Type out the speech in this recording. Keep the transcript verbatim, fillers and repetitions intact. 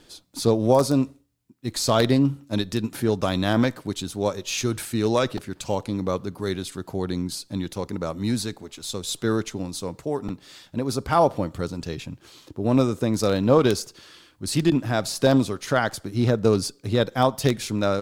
So it wasn't exciting and it didn't feel dynamic, which is what it should feel like if you're talking about the greatest recordings and you're talking about music, which is so spiritual and so important. And it was a PowerPoint presentation. But one of the things that I noticed was he didn't have stems or tracks, but he had those, he had outtakes from the